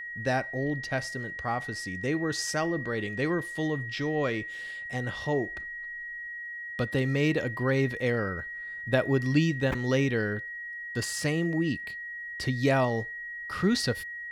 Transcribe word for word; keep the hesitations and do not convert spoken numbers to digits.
that Old Testament prophecy. They were celebrating. They were full of joy and hope. But they made a grave error that would lead them later, the same week, to yell, "Crucify."